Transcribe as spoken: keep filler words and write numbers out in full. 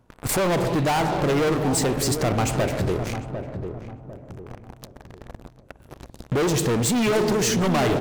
Foi uma oportunidade para eu reconhecer que preciso estar mais perto de Deus. Dois extremos. E outros no meio.